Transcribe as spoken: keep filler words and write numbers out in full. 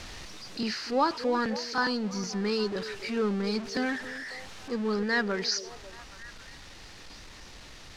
If what one finds is made of pure matter, it will never